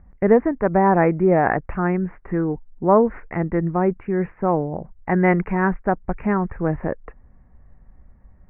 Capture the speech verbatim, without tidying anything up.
It isn't a bad idea at times to loaf and invite your soul, and then cast up account with it.